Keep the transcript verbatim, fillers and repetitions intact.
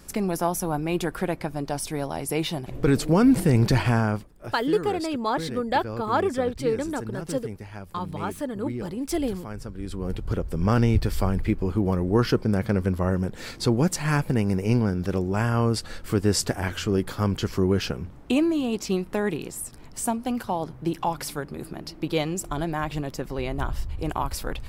Ruskin was also a major critic of industrialization. But it's one thing to have Pallikaranai Marsh గుండా car drive చేయడం నాకు నచ్చదు. ఆ వాసనను భరించలేము. Find somebody who's willing to put up the money, to find people who want to worship in that kind of environment. So what's happening in England that allows for this to actually come to fruition? In the eighteen thirties, something called the Oxford movement begins, unimaginatively enough, in Oxford.